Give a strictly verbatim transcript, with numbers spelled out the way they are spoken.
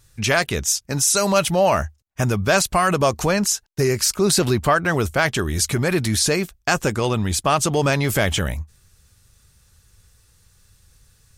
jackets, and so much more. And the best part about Quince, they exclusively partner with factories committed to safe, ethical, and responsible manufacturing.